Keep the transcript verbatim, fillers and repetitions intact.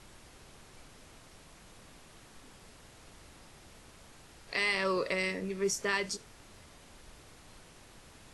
É, é universidade.